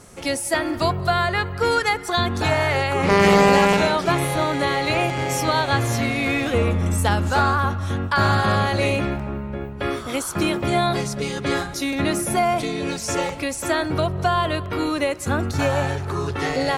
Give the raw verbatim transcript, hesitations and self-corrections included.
Que ça ne vaut pas le coup d'être inquiet. La peur va s'en aller, sois rassuré, ça va aller. Respire bien, respire bien, tu le sais, tu le sais, que ça ne vaut pas le coup d'être inquiet. La